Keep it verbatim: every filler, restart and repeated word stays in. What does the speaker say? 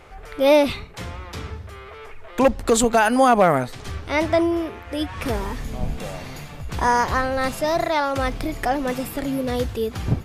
Oke. Klub kesukaanmu apa, Mas? Nonton tiga. Oke. Uh, Al Nassr, Real Madrid, kalau Manchester United.